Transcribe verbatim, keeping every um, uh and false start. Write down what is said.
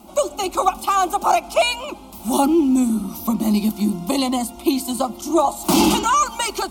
Filth they corrupt hands upon a king! One move from any of you villainous pieces of dross, and I'll make a